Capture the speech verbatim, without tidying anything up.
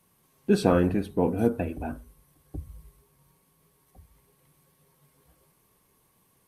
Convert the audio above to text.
The scientist brought her paper.